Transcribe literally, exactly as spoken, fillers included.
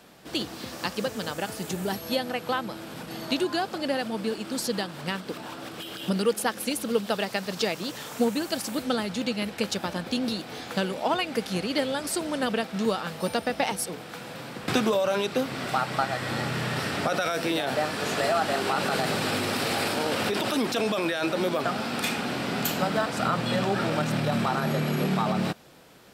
Akibat menabrak sejumlah tiang reklame. Diduga pengendara mobil itu sedang ngantuk. Menurut saksi, sebelum tabrakan terjadi, mobil tersebut melaju dengan kecepatan tinggi, lalu oleng ke kiri dan langsung menabrak dua anggota P P S U. Itu dua orang itu? Patah kakinya. Patah kakinya? Ada yang kesleo, ada yang patah kakinya. Oh, itu kenceng bang diantemnya bang? Kenceng. Hampir rubuh masih yang parah aja di kepalanya.